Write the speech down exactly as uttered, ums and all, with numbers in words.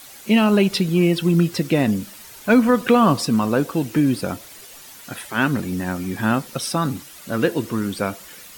In our later years we meet again, over a glass in my local boozer. A family now you have, a son, a little bruiser,